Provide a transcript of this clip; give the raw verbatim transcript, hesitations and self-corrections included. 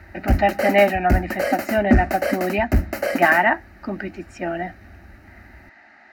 per poter tenere una manifestazione natatoria, gara, competizione.